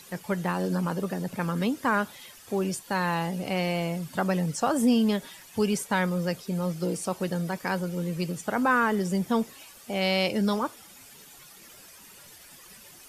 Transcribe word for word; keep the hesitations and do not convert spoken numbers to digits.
acordada na madrugada para amamentar, por estar é, trabalhando sozinha, por estarmos aqui nós dois só cuidando da casa, do Olivia e dos trabalhos. Então, é, eu não